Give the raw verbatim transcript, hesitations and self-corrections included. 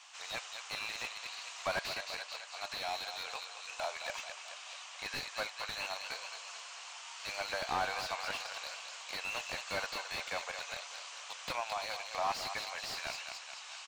പിന്നെ ബലക്ഷയങ്ങൾ അങ്ങനത്തെ യാതൊരു കേടും ഉണ്ടാവില്ല. ഇത് പൽപ്പടി നിങ്ങൾക്ക് നിങ്ങളുടെ ആരോഗ്യ സംരക്ഷണത്തിന് എന്നും എക്കാലത്തും ഉപയോഗിക്കാൻ പറ്റുന്ന ഉത്തമമായ ഒരു ക്ലാസിക്കൽ മെഡിസിനാണ്.